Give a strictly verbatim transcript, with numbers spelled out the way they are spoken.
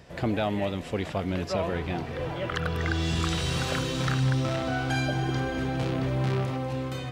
Come down more than forty-five minutes ever again.